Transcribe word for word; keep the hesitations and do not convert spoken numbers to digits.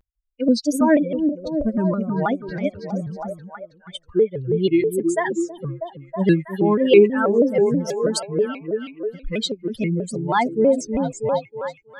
It was decided to put him on a light diet, which proved an immediate success. Within forty-eight hours after his first meal, the patient became as lively as possible.